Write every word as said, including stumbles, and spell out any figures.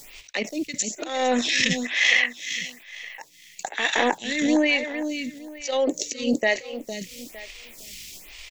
I think it's, uh, I, I, I really, I really don't think that, that